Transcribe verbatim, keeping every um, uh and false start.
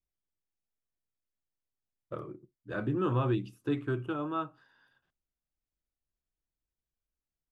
Ya, ya bilmiyorum abi, ikisi de kötü ama